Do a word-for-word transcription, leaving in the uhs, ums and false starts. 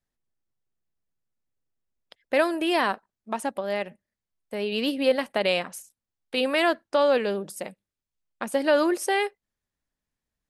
Pero un día vas a poder. Te dividís bien las tareas. Primero todo lo dulce. Haces lo dulce